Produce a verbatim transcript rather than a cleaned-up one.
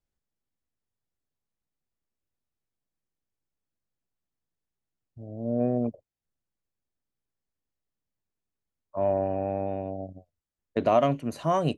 오, 어, 나랑 좀 상황이